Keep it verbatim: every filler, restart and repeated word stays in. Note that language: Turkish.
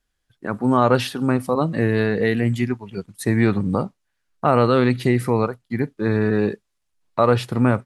Ya bunu araştırmayı falan e, eğlenceli buluyordum, seviyordum da. Arada öyle keyfi olarak girip e, araştırma